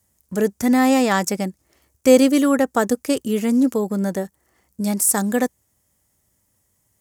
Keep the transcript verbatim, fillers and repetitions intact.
വൃദ്ധനായ യാചകൻ തെരുവിലൂടെ പതുക്കെ ഇഴഞ്ഞുപോകുന്നത് ഞാൻ സങ്കട